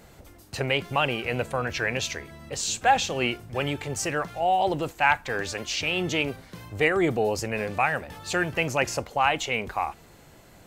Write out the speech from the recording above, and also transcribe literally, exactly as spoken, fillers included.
to make money in the furniture industry, especially when you consider all of the factors and changing variables in an environment. Certain things like supply chain costs,